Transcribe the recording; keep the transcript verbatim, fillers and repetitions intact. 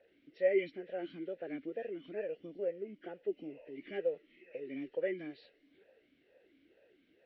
Trey están trabajando para poder mejorar el juego en un campo complicado, el de Alcobendas.